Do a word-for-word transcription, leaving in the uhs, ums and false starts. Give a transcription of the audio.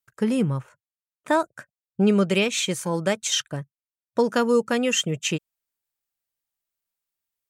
Климов. Так, немудрящий солдатишка. Полковую конюшню чистит.